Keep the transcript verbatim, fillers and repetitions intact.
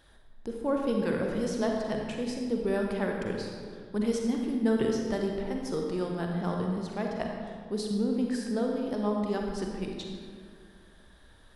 the forefinger of his left hand tracing the Braille characters, when his nephew noticed that a pencil the old man held in his right hand was moving slowly along the opposite page.